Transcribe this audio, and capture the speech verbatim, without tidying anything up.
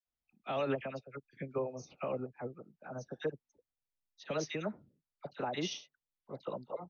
اقول لك انا سافرت فين جوه مصر، اقول لك حاجه. انا سافرت شمال سيناء، رحت العريش، رحت الانطره،